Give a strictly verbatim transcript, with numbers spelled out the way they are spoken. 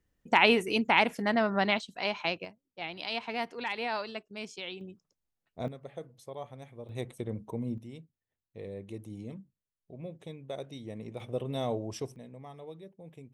أنت عايز إيه؟ أنت عارف إن أنا ما بامانعش في أي حاجة، يعني أي حاجة هتقول عليها هاقول لك ماشي يا عيني. أنا بحب بصراحة نحضر هيك فيلم كوميدي آه، قديم. وممكن بعديه يعني إذا حضرناه وشفنا إنه معنا وقت ممكن